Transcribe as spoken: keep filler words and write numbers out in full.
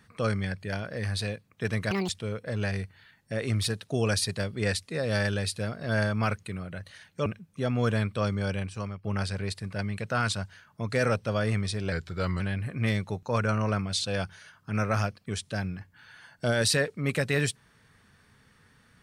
toimijat ja eihän se tietenkään onnistu, ellei ihmiset kuule sitä viestiä ja ellei sitä markkinoida. Ja muiden toimijoiden, Suomen Punaisen Ristin tai minkä tahansa, on kerrottava ihmisille, että tämmöinen niin kuin kohde on olemassa ja anna rahat just tänne. Se, mikä tietysti